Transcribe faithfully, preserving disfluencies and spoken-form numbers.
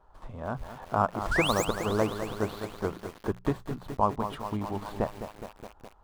here uh, is similar but relates to the, the, the distance by which we will step